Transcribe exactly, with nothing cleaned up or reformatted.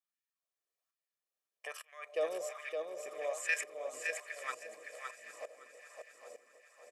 quatre-vingt-quinze, quinze, quatre-vingt-seize, quatre-vingt-dix.